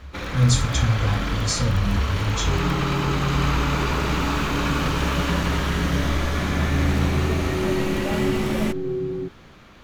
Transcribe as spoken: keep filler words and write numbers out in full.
Once returned back with a sudden apprehension.